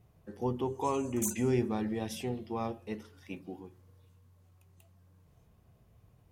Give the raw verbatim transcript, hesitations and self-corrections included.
Les protocoles de bioévaluation doivent être rigoureux.